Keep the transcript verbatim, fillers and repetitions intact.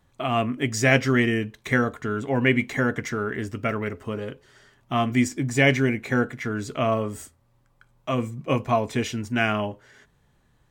um, exaggerated characters, or maybe caricature is the better way to put it. Um, these exaggerated caricatures of of of politicians now,